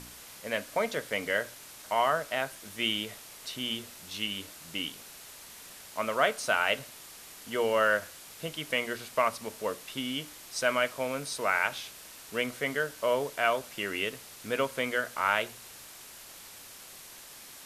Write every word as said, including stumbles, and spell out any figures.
And then pointer finger, R, F, V, T, G, B. On the right side, your pinky finger is responsible for P, semicolon, slash, ring finger, O, L, period, middle finger, I,